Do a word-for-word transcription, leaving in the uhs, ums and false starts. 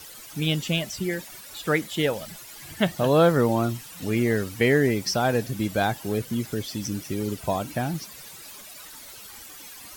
Me and Chance here, straight chilling. Hello, everyone. We are very excited to be back with you for season two of the podcast.